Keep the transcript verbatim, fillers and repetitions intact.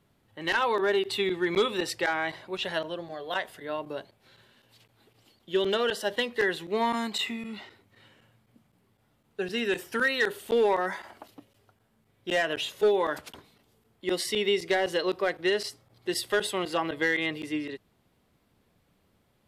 And now we're ready to remove this guy. I wish I had a little more light for y'all, but you'll notice I think there's one, two, there's either three or four. Yeah, there's four. You'll see these guys that look like this. This first one is on the very end. He's easy to